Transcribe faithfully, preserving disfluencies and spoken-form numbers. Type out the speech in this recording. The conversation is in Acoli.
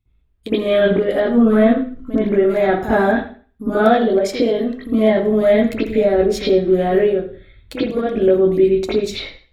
I nge dwe abungwen me dwe me apar mwaka alip acel mia abungwen ki pyera abicel dwe aryo ki bot lobo bidi tic.